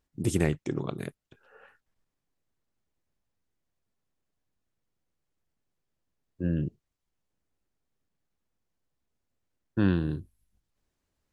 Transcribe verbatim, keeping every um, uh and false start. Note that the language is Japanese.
できないっていうのがね。うん。うん。